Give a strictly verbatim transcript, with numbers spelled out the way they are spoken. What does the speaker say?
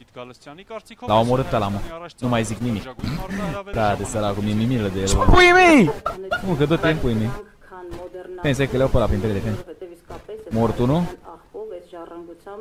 Գալստյանի կարծիքով Դա ամորը տալամը Nu mai zic nimic Da, de săracul mi mimile de el Pui mei! Nu, că tot timpul e mei Pensai că le-au pe ăla printre defeni Mortul, nu?